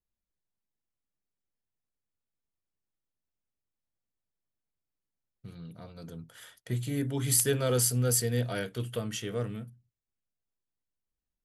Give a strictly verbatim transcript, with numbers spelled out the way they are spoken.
Hmm, anladım. Peki bu hislerin arasında seni ayakta tutan bir şey var mı?